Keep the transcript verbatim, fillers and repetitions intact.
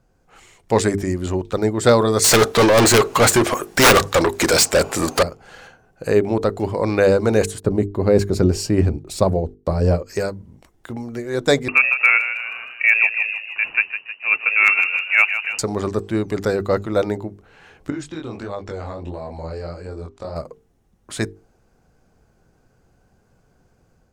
positiivisuutta niin kuin seurata. Se nyt on ansiokkaasti tiedottanutkin tästä, että tota, ei muuta kuin onnea ja menestystä Mikko Heiskaselle siihen savottaa. Ja, ja jotenkin semmoiselta tyypiltä, joka kyllä niin kuin pystyy tuon tilanteen handlaamaan ja, ja tota, sitten